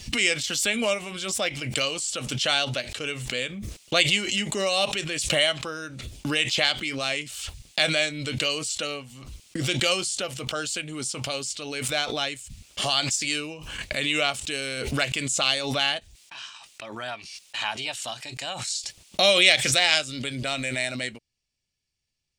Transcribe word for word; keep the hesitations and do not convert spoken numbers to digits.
be interesting. One of them is just like the ghost of the child that could have been. Like you, you grow up in this pampered, rich, happy life, and then the ghost of the ghost of the person who was supposed to live that life haunts you, and you have to reconcile that. But Rem, how do you fuck a ghost? Oh yeah, because that hasn't been done in anime before.